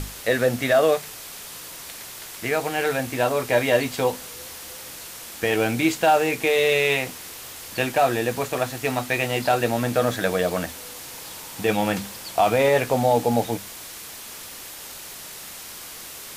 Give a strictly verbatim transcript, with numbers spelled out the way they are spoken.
el ventilador. Le iba a poner el ventilador que había dicho, pero en vista de que del cable le he puesto la sección más pequeña y tal, de momento no se le voy a poner. De momento. A ver cómo, cómo funciona.